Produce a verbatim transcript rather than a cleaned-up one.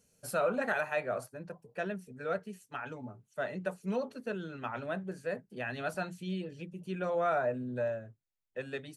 بس هقول لك على حاجة. أصل أنت بتتكلم في دلوقتي في معلومة، فأنت في نقطة المعلومات بالذات، يعني مثلا في جي بي تي اللي هو ال- اللي